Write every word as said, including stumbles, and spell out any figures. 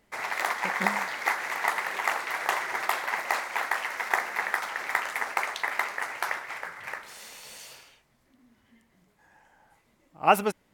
عزب